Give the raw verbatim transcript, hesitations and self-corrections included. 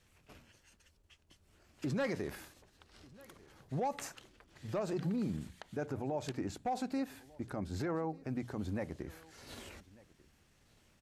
is negative. What does it mean that the velocity is positive, becomes zero, and becomes negative?